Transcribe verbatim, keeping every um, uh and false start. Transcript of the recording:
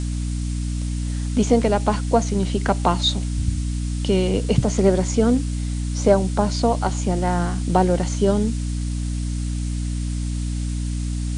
Dicen que la Pascua significa paso, que esta celebración sea un paso hacia la valoración